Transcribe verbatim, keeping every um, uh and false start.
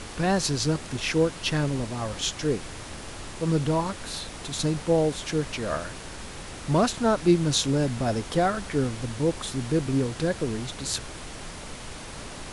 passes up the short channel of our street, from the docks to Saint Paul's churchyard, must not be misled by the character of the books the bibliothecaries display.